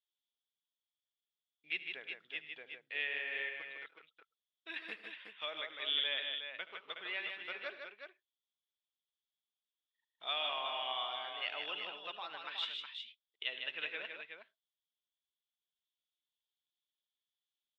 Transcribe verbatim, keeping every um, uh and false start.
جدا جدا آه كنت كنت هقول لك ال- باكل باكل يعني في البرجر. اه يعني اولهم طبعا المحشي، يعني ده كده كده كده كده.